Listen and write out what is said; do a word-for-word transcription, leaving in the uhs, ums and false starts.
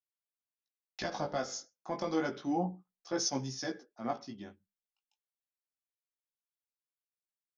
quatre impasse Quentin de la Tour, treize, cent dix-sept à Martigues